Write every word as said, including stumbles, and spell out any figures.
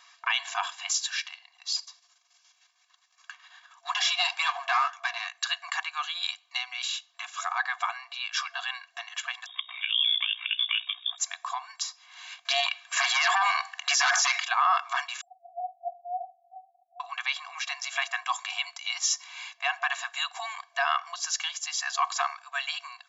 einfach festzustellen ist. Unterschiede wiederum da bei der dritten Kategorie, nämlich der Frage, wann die Schuldnerin ein entsprechendes bekommt. Die Verjährung, die sagt sehr klar, wann die unter welchen Umständen sie vielleicht dann doch gehemmt ist, während bei der Verwirkung, da muss das Gericht sich sehr sorgsam überlegen,